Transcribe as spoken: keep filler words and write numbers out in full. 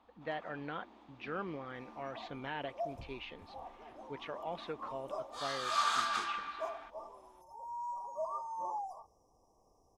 that are not germline are somatic mutations, which are also called acquired mutations.